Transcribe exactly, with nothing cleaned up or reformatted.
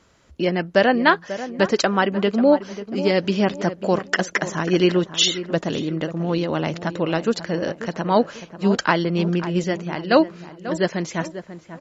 የነበረና በተጨማሪም ደግሞ የብሔር ተኮር ቀስቀሳ የሌሎች በተለይም ደግሞ የወላይታ ተወላጆች ከተማው ይውጣልን የሚል ይዘት ያለው ዘፈን ሲያስ